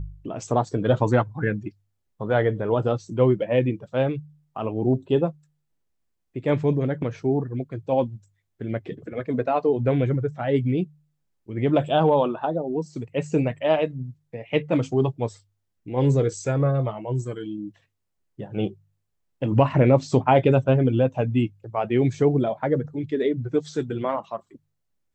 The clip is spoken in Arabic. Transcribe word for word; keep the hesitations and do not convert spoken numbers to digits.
لا الصراحه اسكندريه فظيعه في الحاجات دي، فظيعه جدا. الوقت بس الجو يبقى هادي، انت فاهم، على الغروب كده. في كام فندق هناك مشهور ممكن تقعد في المكان في الاماكن بتاعته قدام من غير ما تدفع اي جنيه، وتجيب لك قهوه ولا حاجه، وبص بتحس انك قاعد في حته مش موجوده في مصر. منظر السماء مع منظر ال... يعني البحر نفسه حاجه كده، فاهم، اللي هي تهديك بعد يوم شغل او حاجه، بتكون كده ايه، بتفصل بالمعنى الحرفي.